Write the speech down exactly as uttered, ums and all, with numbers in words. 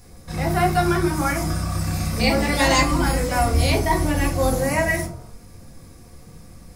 Estas están más mejores. Esta es para, esta es para correr.